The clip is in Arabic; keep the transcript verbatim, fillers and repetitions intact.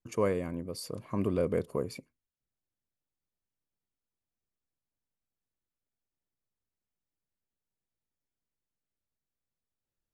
شوية يعني، بس الحمد لله بقيت كويس يعني.